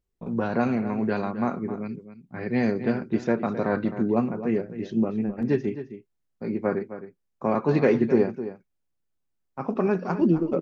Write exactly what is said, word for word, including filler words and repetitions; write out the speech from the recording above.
barang yang memang udah lama gitu kan. Akhirnya ya udah decide antara dibuang atau ya disumbangin aja sih, Kak Givari. Kalau aku sih kayak gitu ya. Aku pernah, aku juga